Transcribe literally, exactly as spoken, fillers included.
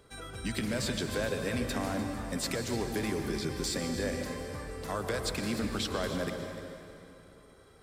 You can message a vet at any time and schedule a video visit the same day. Our vets can even prescribe medication.